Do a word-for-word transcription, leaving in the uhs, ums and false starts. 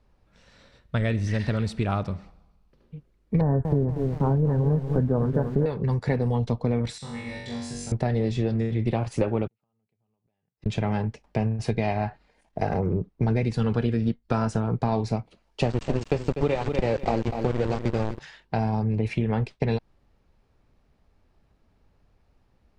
Magari si sente meno ispirato. Beh, sì, sì, alla fine comunque è giovane. Certo, io non credo molto a quelle persone che già a sessanta anni decidono di ritirarsi da quello che sinceramente. Penso che ehm, magari sono periodi di pausa, pausa. Cioè succede spesso pure anche al di fuori dell'ambito ehm, dei film, anche nella